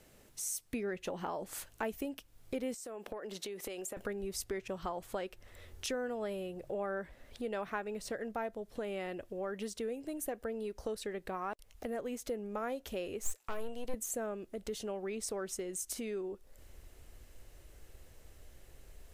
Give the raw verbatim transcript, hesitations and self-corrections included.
spiritual health. I think it is so important to do things that bring you spiritual health, like journaling, or, you know, having a certain Bible plan, or just doing things that bring you closer to God. And at least in my case, I needed some additional resources to